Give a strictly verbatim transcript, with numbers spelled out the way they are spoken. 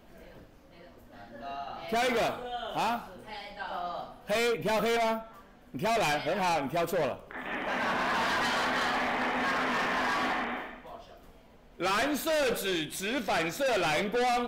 挑一个啊？黑的。黑，挑黑吗？你挑蓝，很好，你挑错了。蓝色指指反射蓝光，